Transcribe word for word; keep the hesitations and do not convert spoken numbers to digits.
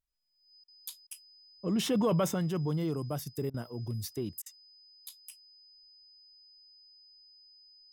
Olusegun Obasanjo bụ onye Yoruba sitere na Ogun steeti.